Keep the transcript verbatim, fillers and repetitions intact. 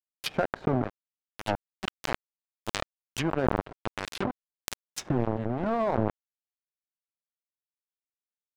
chaque semaine, durée de transaction, c'est une énorme